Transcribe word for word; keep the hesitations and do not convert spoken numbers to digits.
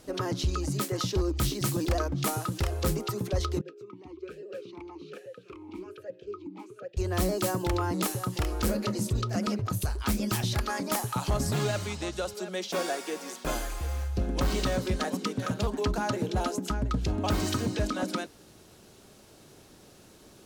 The my cheesy, the show, she's going up. Body too flash, keep it too large, everywhere shana shana. Not a cage, not a kina, ega moanya. Drug is sweet, I ain't passa, I ain't a shananya. I hustle every day just to make sure I get this back. Working every night, make I no go carry last. All the sleepless nights when